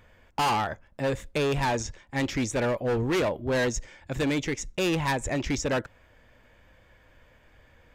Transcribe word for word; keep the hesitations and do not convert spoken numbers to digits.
R, if A has entries that are all real, whereas if the matrix A has entries that are